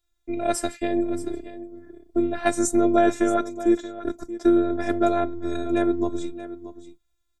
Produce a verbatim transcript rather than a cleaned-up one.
للأسف يعني للأسف يعني كنت حاسس إن أنا ضيعت فيها وقت كتير. أنا كنت بحب ألعب لعبة بابجي لعبة بابجي